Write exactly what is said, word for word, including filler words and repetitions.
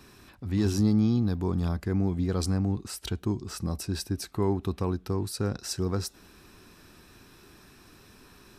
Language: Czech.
věznění nebo nějakému výraznému střetu s nacistickou totalitou se Silvestr